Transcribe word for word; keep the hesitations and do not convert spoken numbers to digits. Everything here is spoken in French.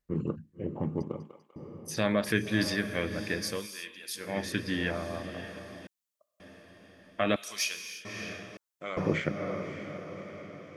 Mmh, je comprends pas. Ça m'a fait plaisir, heu, Mackenson et bien sûr, on se dit à à la prochaine. À la prochaine.